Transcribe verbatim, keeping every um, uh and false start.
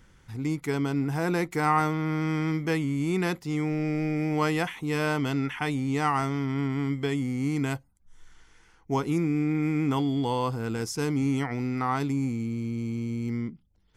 يهلك من هلك عن بينة ويحيى من حي عن بينة وإن الله لسميع عليم.